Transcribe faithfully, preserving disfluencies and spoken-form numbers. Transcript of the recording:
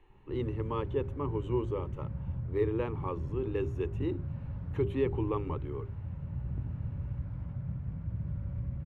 İnhimak etme huzuzata. Verilen hazzı, lezzeti kötüye kullanma diyor.